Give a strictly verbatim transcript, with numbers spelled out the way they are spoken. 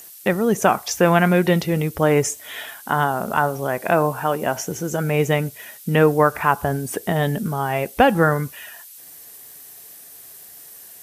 it really sucked. So when I moved into a new place, uh, I was like, oh, hell yes, this is amazing. No work happens in my bedroom.